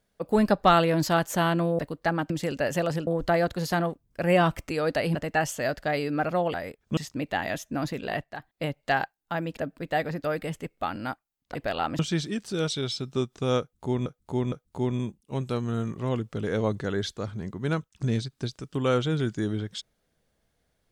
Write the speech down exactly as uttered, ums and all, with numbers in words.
Kuinka paljon sä oot saanut, kun tämä sellaisilta, tai ootko sä saanut reaktioita ihmisiä tässä, jotka ei ymmärrä roolia mitään, ja sitten ne on silleen, että, että ai mitä, pitääkö sit oikeasti panna tai pelaamista? No siis itse asiassa, tota, kun, kun, kun on tämmöinen roolipeli evankelista, niin kuin minä, niin sitten sitä tulee jo sensitiiviseksi